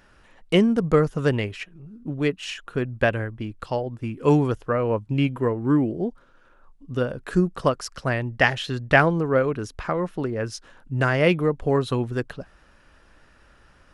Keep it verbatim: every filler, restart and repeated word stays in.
In The Birth of a Nation, which could better be called the overthrow of Negro rule, the Ku Klux Klan dashes down the road as powerfully as Niagara pours over the cliff.